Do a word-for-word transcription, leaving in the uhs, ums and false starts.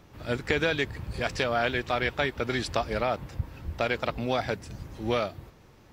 كذلك يحتوي على طريقي تدريج الطائرات. طريق رقم واحد هو